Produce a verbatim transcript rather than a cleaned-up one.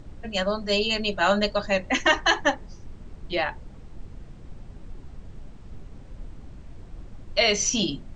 ni a dónde ir, ni para dónde coger. Ya. Eh, sí.